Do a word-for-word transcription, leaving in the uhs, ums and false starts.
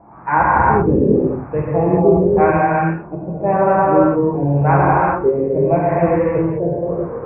As students, they conduct an acapella group and dance their commercial successful.